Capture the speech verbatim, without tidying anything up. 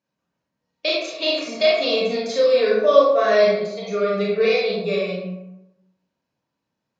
It takes decades until you're qualified to join the Granny Gang.